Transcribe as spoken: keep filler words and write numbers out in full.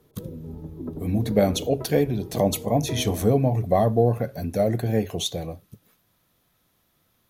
We moeten bij ons optreden de transparantie zoveel mogelijk waarborgen en duidelijke regels stellen.